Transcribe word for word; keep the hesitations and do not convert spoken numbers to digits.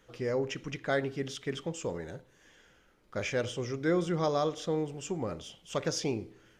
que é o tipo de carne que eles, que eles consomem, né? O kasher são os judeus e o halal são os muçulmanos. Só que assim,